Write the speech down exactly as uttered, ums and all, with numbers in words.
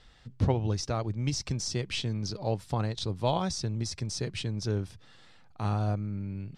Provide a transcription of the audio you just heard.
Probably start with misconceptions of financial advice and misconceptions of um,